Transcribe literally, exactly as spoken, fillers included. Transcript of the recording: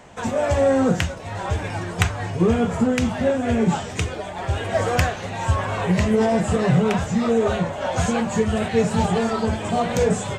Referee finish. And you also heard Julie mention that this is one of the toughest